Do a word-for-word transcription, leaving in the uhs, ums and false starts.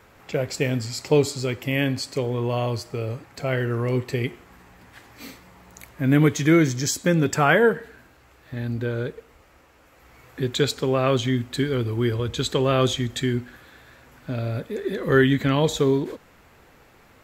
Jack stands as close as I can, still allows the tire to rotate. And then what you do is you just spin the tire, and uh, it just allows you to, or the wheel, it just allows you to, uh, or you can also